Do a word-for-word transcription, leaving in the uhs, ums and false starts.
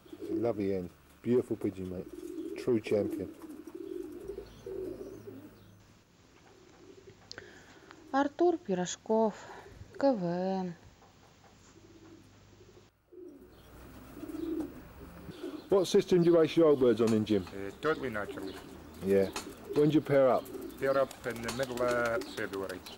Lovely end. Beautiful pigeon, mate. True champion. Артур Пирожков, КВН. What system do you race your old birds on in, Jim? Uh, totally naturally. Yeah. When do you pair up? Pair up in the middle of February.